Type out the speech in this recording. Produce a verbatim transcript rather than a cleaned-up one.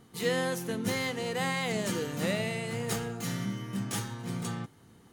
Just a minute and a half.